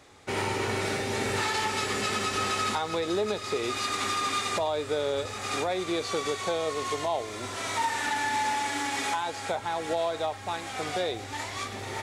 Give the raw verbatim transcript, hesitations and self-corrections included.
And we're limited by the radius of the curve of the mould as to how wide our plank can be.